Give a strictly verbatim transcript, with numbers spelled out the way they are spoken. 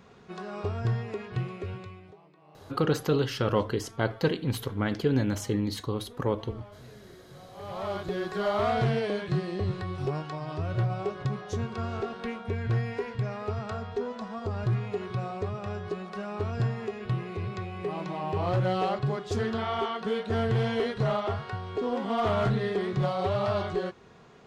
Використали широкий спектр інструментів ненасильницького спротиву.